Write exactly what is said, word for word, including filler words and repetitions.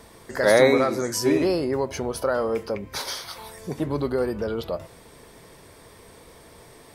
Костюмы разных зверей и, в общем, устраивают там... Не буду говорить даже что.